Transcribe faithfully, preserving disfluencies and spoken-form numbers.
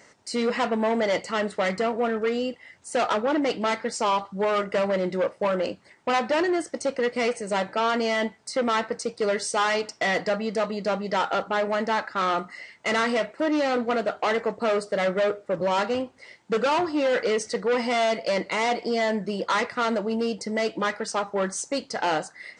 to have a moment at times where I don't want to read, so I want to make Microsoft Word go in and do it for me. What I've done in this particular case is I've gone in to my particular site at w w w dot up by one dot com, and I have put in one of the article posts that I wrote for blogging. The goal here is to go ahead and add in the icon that we need to make Microsoft Word speak to us.